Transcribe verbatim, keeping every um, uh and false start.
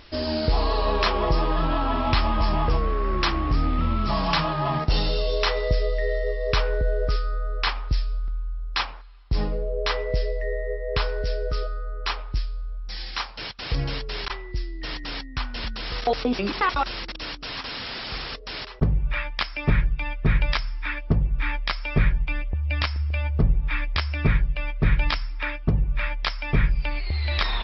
等一下。